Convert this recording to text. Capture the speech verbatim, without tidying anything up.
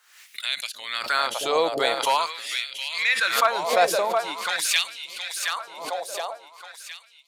Hein, parce qu'on entend ça, ou peu importe. Mais de le faire d'une façon qui est consciente, consciente, consciente.